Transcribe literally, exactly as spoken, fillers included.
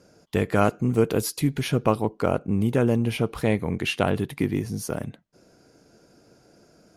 Der Garten wird als typischer Barockgarten niederländischer Prägung gestaltet gewesen sein.